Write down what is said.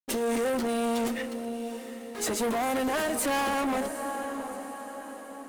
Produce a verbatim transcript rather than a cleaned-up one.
Do you mean? Said you're running out of time.